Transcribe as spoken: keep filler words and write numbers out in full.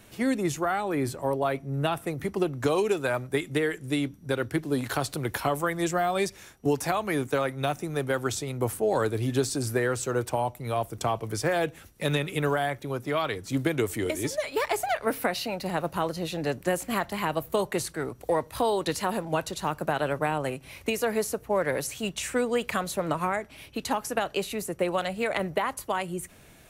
Here, these rallies are like nothing. People that go to them, they, they're the that are people that are accustomed to covering these rallies, will tell me that they're like nothing they've ever seen before. That he just is there, sort of talking off the top of his head, and then interacting with the audience. You've been to a few of isn't these. It, yeah, isn't it refreshing to have a politician that doesn't have to have a focus group or a poll to tell him what to talk about at a rally? These are his supporters. He truly comes from the heart. He talks about issues that they want to hear, and that's why he's